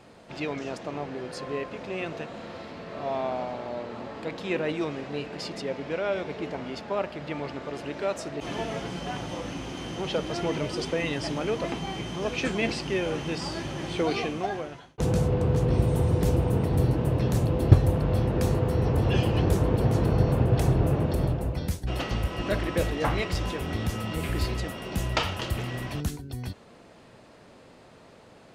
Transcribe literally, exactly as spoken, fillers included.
Где у меня останавливаются ви ай пи-клиенты, какие районы в Мехико-Сити я выбираю, какие там есть парки, где можно поразвлекаться. Ну, сейчас посмотрим состояние самолетов. Ну, вообще в Мексике здесь все очень новое. Итак, ребята, я в Мексике, в Мехико-Сити.